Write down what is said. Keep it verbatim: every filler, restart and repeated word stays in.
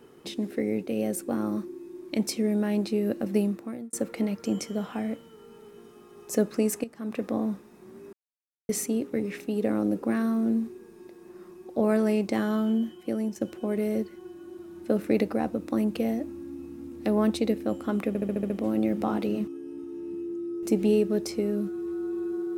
for your day as well, and to remind you of the importance of connecting to the heart. So please get comfortable. The seat where your feet are on the ground, or lay down feeling supported. Feel free to grab a blanket. I want you to feel comfortable in your body, to be able to